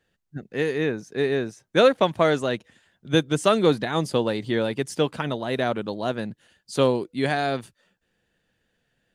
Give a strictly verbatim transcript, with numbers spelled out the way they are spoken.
It is. It is. The other fun part is like the, the sun goes down so late here. Like it's still kind of light out at eleven. So you have